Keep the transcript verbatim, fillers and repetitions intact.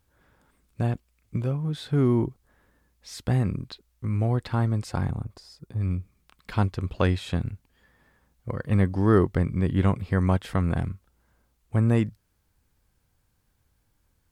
that those who spend more time in silence, in contemplation, or in a group and that you don't hear much from them, when they